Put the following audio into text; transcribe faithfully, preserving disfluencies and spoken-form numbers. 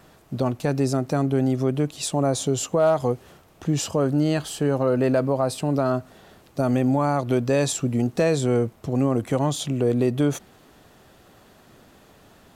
dans le cas des internes de niveau deux qui sont là ce soir, euh, plus revenir sur euh, l'élaboration d'un, d'un mémoire de D E S ou d'une thèse. Euh, pour nous, en l'occurrence, le, les deux.